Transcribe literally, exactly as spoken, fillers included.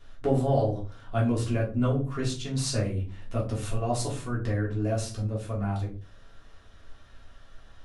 Above all, I must let no Christian say that the philosopher dared less than the fanatic.